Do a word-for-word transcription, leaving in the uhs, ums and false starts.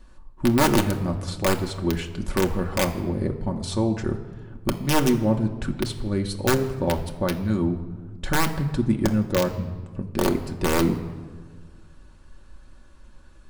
who really had not the slightest wish to throw her heart away upon a soldier, but merely wanted to displace old thoughts by new, turned into the inner garden from day to day.